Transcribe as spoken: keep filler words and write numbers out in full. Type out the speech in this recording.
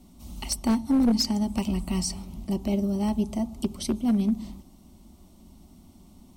Està amenaçada per la caça, la pèrdua d'hàbitat i, possiblement,